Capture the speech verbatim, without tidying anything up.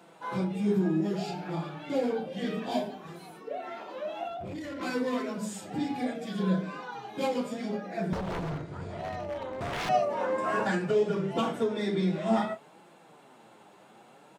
Continue to worship God. Don't give up. Hear my word. I'm speaking it to you today. Don't you ever. And though the battle may be hot,